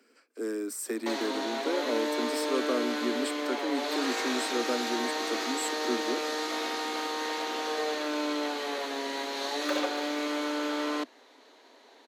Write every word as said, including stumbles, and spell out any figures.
e, serilerinde altıncı sıradan girmiş bir takım ilk kez üçüncü sıradan girmiş bir takımı süpürdü.